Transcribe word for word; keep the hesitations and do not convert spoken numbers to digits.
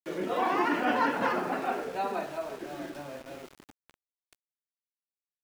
Давай, давай, давай, давай.